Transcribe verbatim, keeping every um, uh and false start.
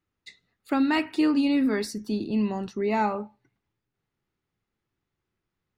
From McGill University in Montreal.